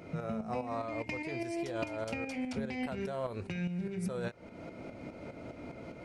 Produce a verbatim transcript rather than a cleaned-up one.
uh, our opportunities here are really cut down, so that